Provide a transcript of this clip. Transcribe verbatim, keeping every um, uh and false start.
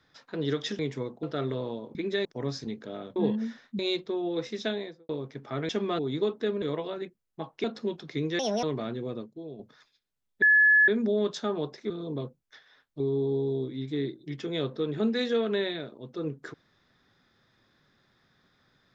한 일억 칠천이 좋았고 달러 굉장히 벌었으니까 또, 음. 또 시장에서 이렇게 반응이 천만 이것 때문에 여러 가지 막기 같은 것도 굉장히 영향을 많이 받았고 뭐 참 어떻게 막 어, 이게 일종의 어떤 현대전의 어떤 그